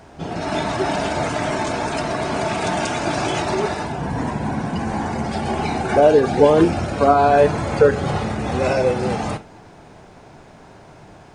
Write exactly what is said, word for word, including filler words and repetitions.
That is one fried turkey. That is it.